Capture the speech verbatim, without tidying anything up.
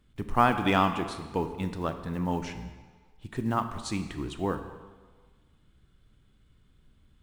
Deprived of the objects of both intellect and emotion, he could not proceed to his work.